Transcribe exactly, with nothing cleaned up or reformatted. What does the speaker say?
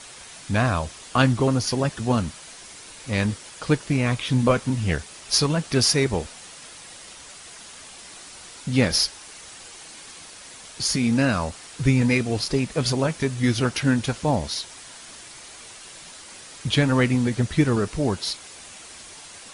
Now, I'm gonna select one. And, click the action button here, select disable. Yes. See now, the enable state of selected user turned to false. Generating the computer reports.